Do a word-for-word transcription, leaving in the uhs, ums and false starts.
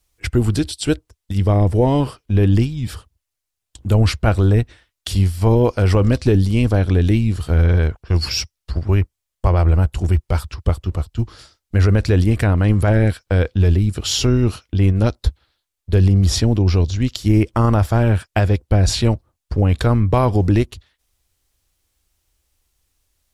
je peux vous dire tout de suite, il va y avoir le livre dont je parlais qui va, euh, je vais mettre le lien vers le livre euh, que vous pouvez probablement trouver partout, partout, partout, mais je vais mettre le lien quand même vers euh, le livre sur les notes de l'émission d'aujourd'hui qui est en affaires avec passion point com barre oblique